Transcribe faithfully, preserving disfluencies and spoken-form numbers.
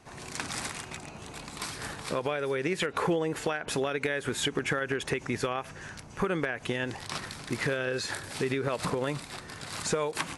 Oh, by the way, these are cooling flaps. A lot of guys with superchargers take these off, put them back in because they do help cooling. So